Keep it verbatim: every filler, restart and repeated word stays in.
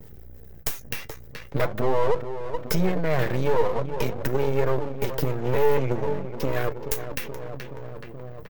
Labwor tye me aryo i diro i kin lee lum kiang.